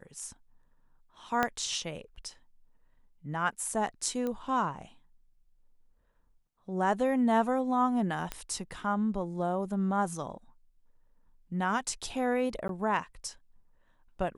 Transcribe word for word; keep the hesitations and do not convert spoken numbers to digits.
ears, heart-shaped, not set too high. Leather never long enough to come below the muzzle, not carried erect, but